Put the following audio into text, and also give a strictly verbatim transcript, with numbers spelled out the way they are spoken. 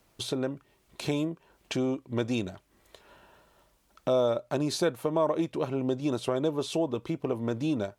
wasallam came to Medina. Uh, and he said, فَمَا رَأَيْتُ أَهْلَ الْمَدِينَةِ So I never saw the people of Medina